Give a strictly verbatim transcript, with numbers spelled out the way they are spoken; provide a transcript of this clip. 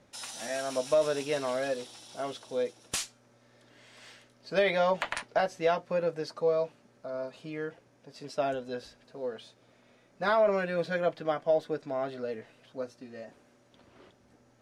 And I'm above it again already. That was quick. So there you go. That's the output of this coil uh, here. That's inside of this Taurus. Now what I'm going to do is hook it up to my pulse width modulator. So let's do that.